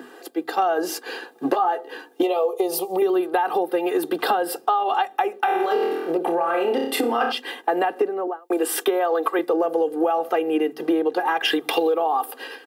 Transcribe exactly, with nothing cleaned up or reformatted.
It's because, but, you know, is really, that whole thing is because, oh, I, I, I like the grind too much, and that didn't allow me to scale and create the level of wealth I needed to be able to actually pull it off.